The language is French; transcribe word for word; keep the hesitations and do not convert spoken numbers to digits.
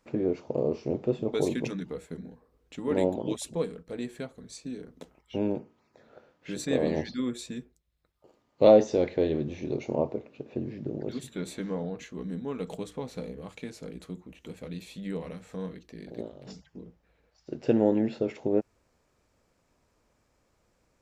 Ok, je crois, je suis même pas sûr pour le Basket, coup. j'en ai pas fait moi. Tu vois, les Non, moi non gros plus. sports, ils veulent pas les faire comme si. euh, Hmm, je Je sais sais, il y pas, avait le non. judo aussi. Ah oui, c'est vrai qu'il y avait du judo, je me rappelle. J'avais fait du judo moi Judo, aussi. c'était assez marrant, tu vois. Mais moi, l'acrosport, ça avait marqué, ça, les trucs où tu dois faire les figures à la fin avec tes, tes copains et tout. C'était tellement nul ça, je trouvais.